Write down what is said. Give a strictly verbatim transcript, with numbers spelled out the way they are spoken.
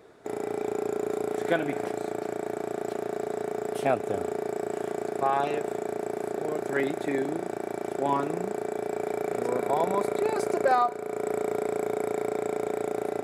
It's gonna be close. Countdown. Five, four, three, two, one. And we're almost just about